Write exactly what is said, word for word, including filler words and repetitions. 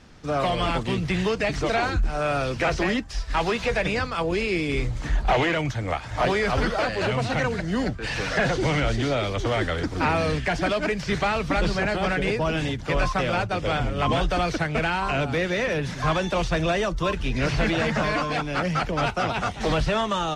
Com a contingut extra eh, gratuït. Avui què teníem? Avui... Avui era un senglar. Avui... Avui... Ah, doncs jo pensava que era un nyu. Bueno, el nyu de la setmana que ve. El caçador principal, Fran Domènech, bona nit. Bona nit. Què t'ha semblat el, la volta del senglar? Uh, bé, bé, estava entre el senglar i el twerking. No sabia com estava. Comencem amb el...